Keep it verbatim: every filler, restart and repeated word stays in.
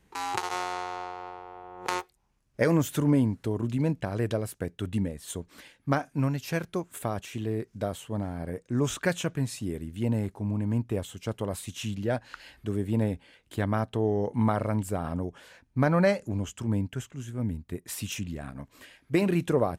È uno strumento rudimentale dall'aspetto dimesso, ma non è certo facile da suonare. Lo scacciapensieri viene comunemente associato alla Sicilia, dove viene chiamato marranzano, ma non è uno strumento esclusivamente siciliano. Ben ritrovati